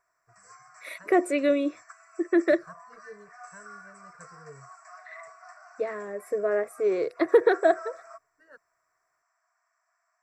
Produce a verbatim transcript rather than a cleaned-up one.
勝ち組。勝ち組、完全に勝ち組です。いやー、素晴らしい。